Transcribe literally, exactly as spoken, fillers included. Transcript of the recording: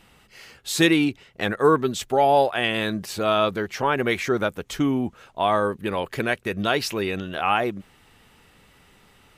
city and urban sprawl, and uh, they're trying to make sure that the two are, you know, connected nicely. And I